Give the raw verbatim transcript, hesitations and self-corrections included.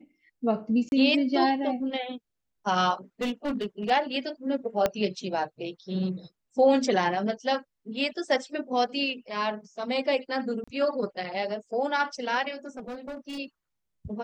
वक्त भी सही ये से तो जा रहा है। तुमने, हाँ बिल्कुल बिल्कुल यार, ये तो तुमने बहुत ही अच्छी बात कही कि फोन चलाना मतलब, ये तो सच में बहुत ही यार समय का इतना दुरुपयोग होता है। अगर फोन आप चला रहे हो तो समझ लो कि